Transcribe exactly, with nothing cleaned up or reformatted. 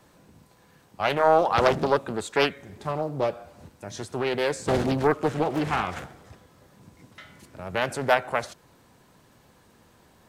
I know I like the look of a straight tunnel, but that's just the way it is, so we work with what we have. And I've answered that question.